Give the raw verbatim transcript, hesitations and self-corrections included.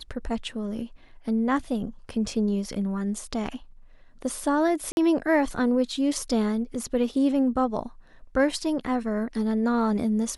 perpetually, and nothing continues in one stay. The solid-seeming earth on which you stand is but a heaving bubble, bursting ever and anon in this